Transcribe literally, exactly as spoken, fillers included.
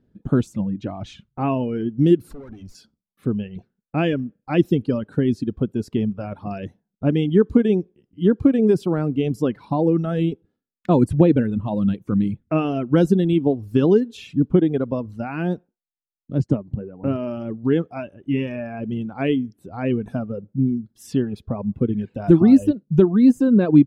personally, Josh? Oh, mid forties for me. I am. I think y'all are crazy to put this game that high. I mean, you're putting you're putting this around games like Hollow Knight. Oh, it's way better than Hollow Knight for me. Uh, Resident Evil Village. You're putting it above that. I still haven't played that one. Uh, Rim, uh, yeah, I mean, I I would have a serious problem putting it that the high. reason The reason that we